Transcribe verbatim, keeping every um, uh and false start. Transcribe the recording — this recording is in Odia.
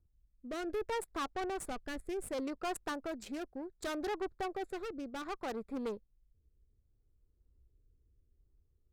ବନ୍ଧୁତା ସ୍ଥାପନ ସକାଶେ ସେଲ୍ୟୁକସ୍ ତାଙ୍କ ଝିଅକୁ ଚନ୍ଦ୍ରଗୁପ୍ତଙ୍କ ସହ ବିବାହ କରିଥିଲେ ।